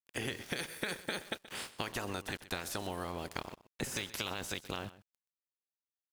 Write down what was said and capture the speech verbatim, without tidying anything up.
Et regarde notre réputation, mon Rob, encore. C'est clair, c'est clair.